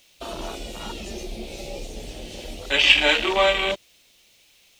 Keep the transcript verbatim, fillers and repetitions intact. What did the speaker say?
أشهد أن